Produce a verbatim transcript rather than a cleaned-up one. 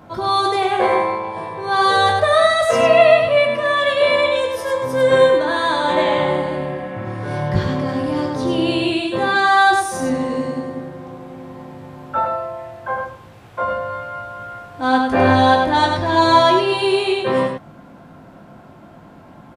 暖かい